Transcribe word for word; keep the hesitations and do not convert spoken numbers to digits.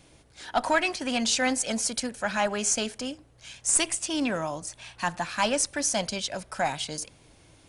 According to the Insurance Institute for Highway Safety, sixteen-year-olds have the highest percentage of crashes